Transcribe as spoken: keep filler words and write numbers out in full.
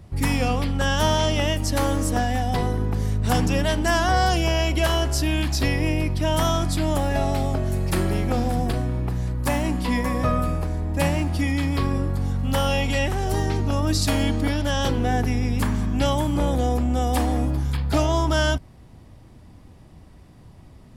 귀여운 나의 천사야 언제나 나의 곁을 지켜줘요. 그리고 thank you, thank you 너에게 하고 싶은 한마디 no no no no